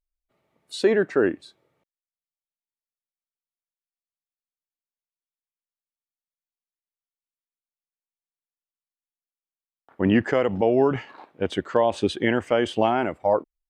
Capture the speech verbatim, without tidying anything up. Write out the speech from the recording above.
cedar trees. When you cut a board that's across this interface line of heart